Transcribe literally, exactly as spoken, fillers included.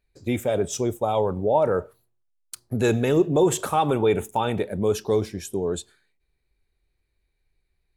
defatted soy flour and water, the mo- most common way to find it at most grocery stores